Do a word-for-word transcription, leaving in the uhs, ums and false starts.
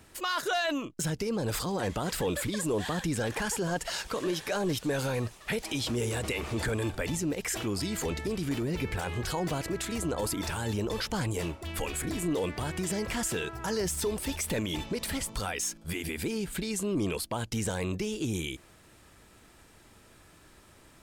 Machen! Seitdem meine Frau ein Bad von Fliesen und Baddesign Kassel hat, komme ich gar nicht mehr rein. Hätte ich mir ja denken können, bei diesem exklusiv und individuell geplanten Traumbad mit Fliesen aus Italien und Spanien. Von Fliesen und Baddesign Kassel. Alles zum Fixtermin mit Festpreis. w w w punkt fliesen Bindestrich baddesign punkt de